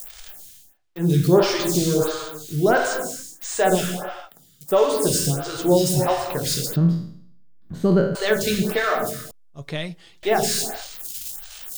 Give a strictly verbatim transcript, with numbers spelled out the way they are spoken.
in the grocery store, let's set up those systems as well as the healthcare system so that they're taken care of. Okay? Yes.